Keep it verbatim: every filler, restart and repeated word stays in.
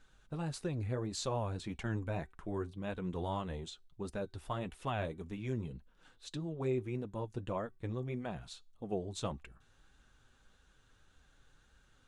The last thing Harry saw as he turned back towards Madame Delaunay's was that defiant flag of the Union, still waving above the dark and looming mass of old Sumter.